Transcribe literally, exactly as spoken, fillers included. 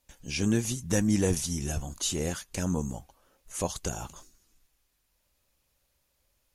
Je ne vis Damy-la-Ville avant-hier qu'un moment, fort tard.